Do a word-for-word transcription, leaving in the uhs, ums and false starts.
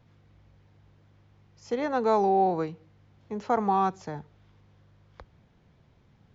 сиреноголовый информация